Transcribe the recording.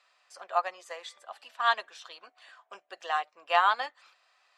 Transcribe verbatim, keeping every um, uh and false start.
und Organizations auf die Fahne geschrieben und begleiten gerne